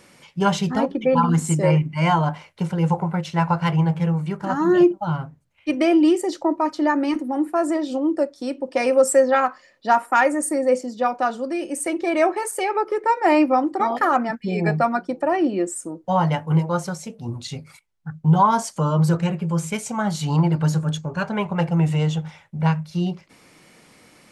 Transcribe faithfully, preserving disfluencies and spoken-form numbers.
E eu achei Ai, tão que legal essa delícia. ideia dela, que eu falei, eu vou compartilhar com a Karina, quero ouvir o que ela tem pra Ai, falar. que delícia de compartilhamento. Vamos fazer junto aqui, porque aí você já, já faz esse exercício de autoajuda e, e sem querer eu recebo aqui também. Vamos trocar, minha amiga. Ótimo. Estamos aqui para isso. Olha, o negócio é o seguinte. Nós vamos, eu quero que você se imagine, depois eu vou te contar também como é que eu me vejo daqui